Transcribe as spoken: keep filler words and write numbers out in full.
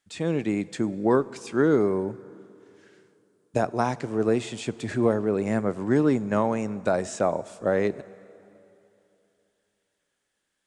opportunity to work through that lack of relationship to who I really am, of really knowing thyself, right?